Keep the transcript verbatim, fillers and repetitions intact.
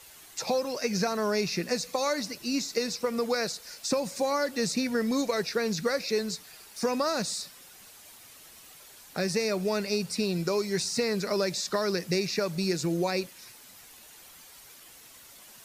Total exoneration. As far as the east is from the west, so far does he remove our transgressions from us. Isaiah one eighteen, though your sins are like scarlet, they shall be as white